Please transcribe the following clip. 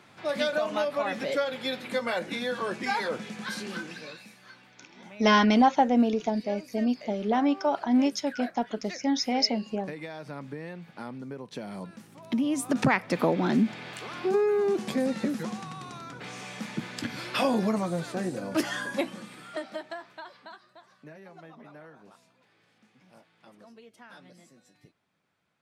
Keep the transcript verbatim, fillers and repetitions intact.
Like, I don't know if I need to try to get it to come out here or here. Las amenazas de militantes extremistas islámicos han hecho que esta protección sea esencial. Hey guys, I'm Ben. I'm the middle child. And he's the practical one. Okay, here we go. Oh, what am I going to say though? Now y'all made me nervous. Uh, I'm it's going to be a time, isn't it?